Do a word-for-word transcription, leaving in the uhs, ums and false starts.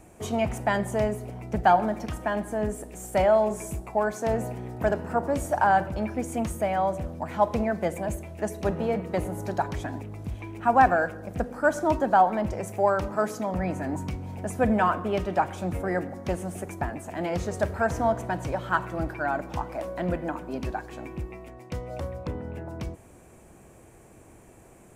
Teaching expenses, development expenses, sales courses, for the purpose of increasing sales or helping your business, this would be a business deduction. However, if the personal development is for personal reasons, this would not be a deduction for your business expense, and it's just a personal expense that you'll have to incur out of pocket and would not be a deduction.